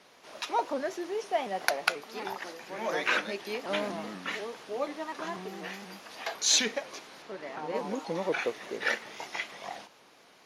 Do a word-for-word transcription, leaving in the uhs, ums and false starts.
もうこの涼しさになったら平気。もう平気。平気。うん。氷じゃなくなってる。そうだよね。もっとなかったっけ。